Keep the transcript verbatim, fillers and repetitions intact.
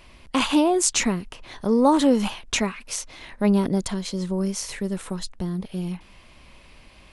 A hare's track, a lot of tracks, rang out Natasha's voice through the frost-bound air.